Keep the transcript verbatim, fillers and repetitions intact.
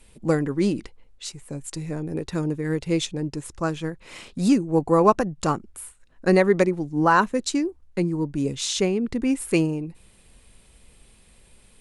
"Learn to read," she says to him in a tone of irritation and displeasure. "You will grow up a dunce, and everybody will laugh at you, and you will be ashamed to be seen."